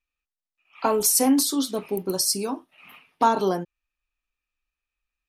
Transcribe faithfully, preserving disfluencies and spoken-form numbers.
Els censos de població parlen